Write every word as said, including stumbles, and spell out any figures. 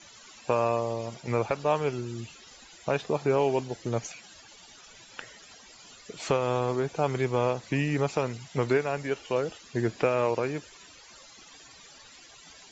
فأنا بحب أعمل عايش لوحدي أهو وبطبخ لنفسي. فبقيت أعمل إيه بقى، في مثلا مبدئيا عندي إير فراير جبتها قريب.